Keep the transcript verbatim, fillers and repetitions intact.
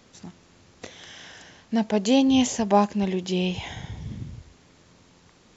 нападение собак на людей